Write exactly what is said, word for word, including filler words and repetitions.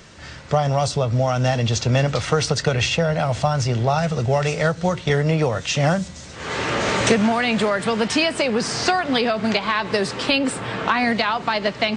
Brian Ross will have more on that in just a minute, but first let's go to Sharon Alfonsi live at LaGuardia Airport here in New York. Sharon? Good morning, George. Well, the T S A was certainly hoping to have those kinks ironed out by the Thanksgiving